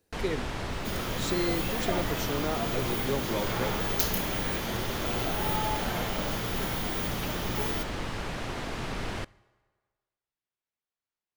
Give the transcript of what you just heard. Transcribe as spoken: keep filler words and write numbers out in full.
Che se tu sei una persona, ad esempio un blog,